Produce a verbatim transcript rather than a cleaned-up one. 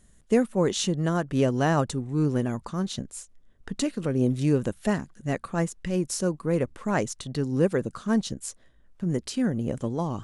Therefore, it should not be allowed to rule in our conscience, particularly in view of the fact that Christ paid so great a price to deliver the conscience from the tyranny of the law.